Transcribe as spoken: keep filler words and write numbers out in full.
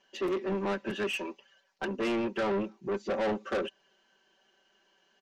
in my position and being done with the whole process.